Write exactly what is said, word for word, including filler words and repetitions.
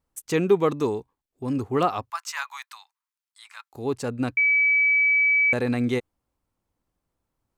ಚೆಂಡು ಬಡ್ದು ಒಂದ್ ಹುಳ ಅಪ್ಪಚ್ಚಿ ಆಗೋಯ್ತು. ಈಗ ಕೋಚ್ ಅದ್ನ ನಂಗೆ